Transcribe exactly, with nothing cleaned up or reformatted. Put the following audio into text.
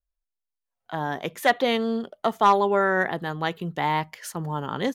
uh, accepting a follower and then liking back someone on